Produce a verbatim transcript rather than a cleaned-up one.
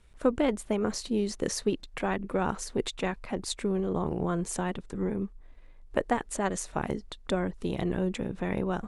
For beds they must use the sweet dried grass which Jack had strewn along one side of the room, but that satisfied Dorothy and Audra very well.